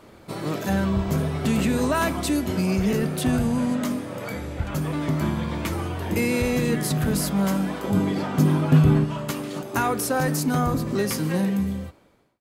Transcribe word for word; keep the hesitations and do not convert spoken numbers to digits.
And do you like to be here too? It's Christmas, outside snow's glistening.